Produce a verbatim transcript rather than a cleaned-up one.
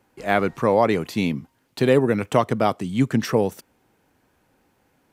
Avid Pro Audio team. Today we're going to talk about the U-Control